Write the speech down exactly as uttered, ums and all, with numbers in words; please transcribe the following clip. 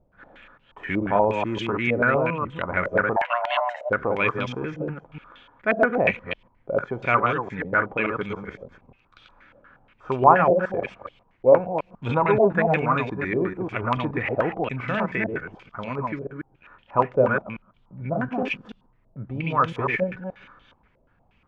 two policies for E and O. You've got to have separate, separate licenses. That's okay. That's just how it works. You've got to play within the system. So why wholesale? Well, the number one thing I wanted to do is I wanted to help insurance agents. I wanted to help them not just be more efficient,